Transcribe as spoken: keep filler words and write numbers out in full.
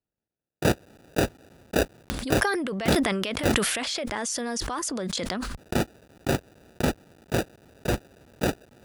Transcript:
You can't do better than get her to fresh it as soon as possible, Chitam.